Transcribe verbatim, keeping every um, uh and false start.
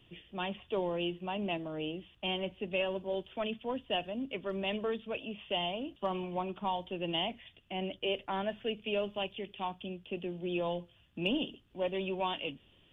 my stories, my memories, and it's available twenty-four seven. It remembers what you say from one call to the next, and it honestly feels like you're talking to the real me. Whether you want advice